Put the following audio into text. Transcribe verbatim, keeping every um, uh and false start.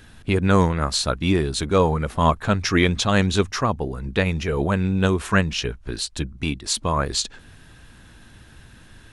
He had known Assad years ago in a far country in times of trouble and danger when no friendship is to be despised.